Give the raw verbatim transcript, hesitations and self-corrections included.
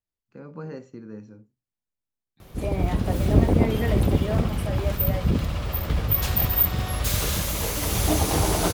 ¿Qué me puedes decir de eso? Que hasta que no me fui a vivir al exterior no sabía que era